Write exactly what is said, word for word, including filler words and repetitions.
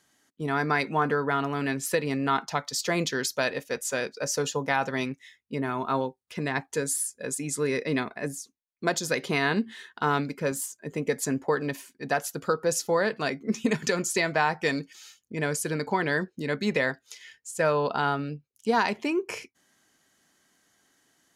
you know, I might wander around alone in a city and not talk to strangers, but if it's a, a social gathering, you know, I will connect as, as easily, you know, as much as I can, um, because I think it's important if that's the purpose for it. Like, you know, don't stand back and, you know, sit in the corner, you know, be there. So, um, yeah, I think